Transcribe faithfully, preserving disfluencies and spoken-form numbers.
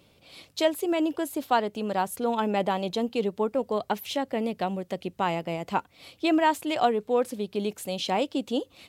Chelsea many को सिफारती मरासलों और मैदान जंग की रिपोर्टों को अफशा करने का मुर्तकिब पाया गया था। ये मरासले और रिपोर्ट्स विकीलीक्स ने शाये की थी,